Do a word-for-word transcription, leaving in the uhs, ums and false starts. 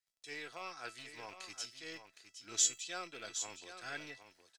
Téhéran a vivement critiqué le soutien de la Grande-Bretagne